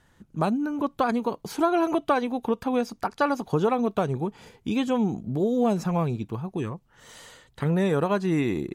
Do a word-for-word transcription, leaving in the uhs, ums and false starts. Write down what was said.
맞는 것도 아니고 수락을 한 것도 아니고 그렇다고 해서 딱 잘라서 거절한 것도 아니고 이게 좀 모호한 상황이기도 하고요. 당내에 여러 가지